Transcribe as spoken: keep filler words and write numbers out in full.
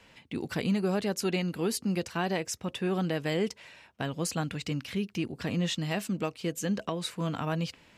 Die Ukraine gehört ja zu den größten Getreideexporteuren der Welt. Weil Russland durch den Krieg die ukrainischen Häfen blockiert, sind Ausfuhren aber nicht